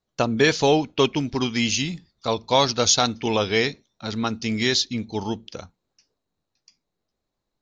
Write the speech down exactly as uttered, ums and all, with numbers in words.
També fou tot un prodigi que el cos de Sant Oleguer es mantingués incorrupte.